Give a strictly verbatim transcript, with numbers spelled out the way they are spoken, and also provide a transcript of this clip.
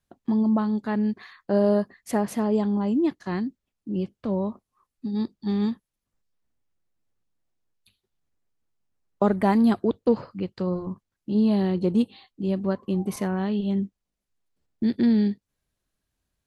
mengembangkan eh, sel-sel yang lainnya kan, gitu. Mm-mm. Organnya utuh gitu. Iya, jadi dia buat inti sel lain. Mm-mm.